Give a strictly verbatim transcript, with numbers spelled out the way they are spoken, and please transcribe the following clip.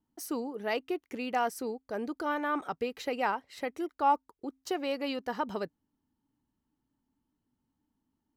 एतासु रैकेट् क्रीडासु कन्दुकानाम् अपेक्षया शटल्कॉक् उच्चवेगयुतः भवति।